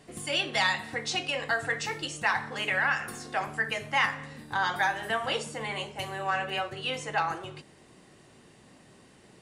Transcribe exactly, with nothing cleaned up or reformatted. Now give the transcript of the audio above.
Save that for chicken or for turkey stock later on, so don't forget that. Uh, rather than wasting anything, we want to be able to use it all. And you can